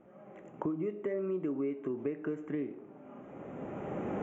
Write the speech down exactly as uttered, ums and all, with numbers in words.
Could you tell me the way to Baker Street?